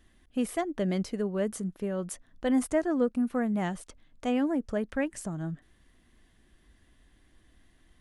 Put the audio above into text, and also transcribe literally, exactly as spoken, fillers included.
He sent them into the woods and fields, but instead of looking for a nest, they only played pranks on him.